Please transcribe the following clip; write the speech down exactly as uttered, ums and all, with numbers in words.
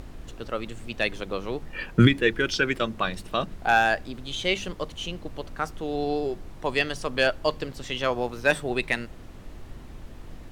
Piotrowicz, witaj Grzegorzu. Witaj Piotrze, witam Państwa. E, I w dzisiejszym odcinku podcastu powiemy sobie o tym, co się działo w zeszły weekend.